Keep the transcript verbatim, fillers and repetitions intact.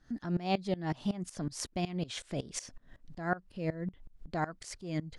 Imagine a handsome Spanish face, dark-haired, dark-skinned,